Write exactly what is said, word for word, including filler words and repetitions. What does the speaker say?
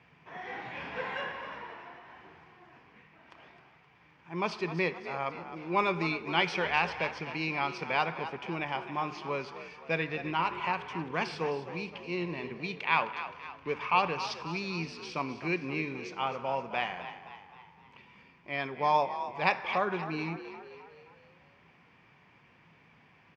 I must admit, uh, one of the nicer aspects of being on sabbatical for two and a half months was that I did not have to wrestle week in and week out with how to squeeze some good news out of all the bad. And while that part of me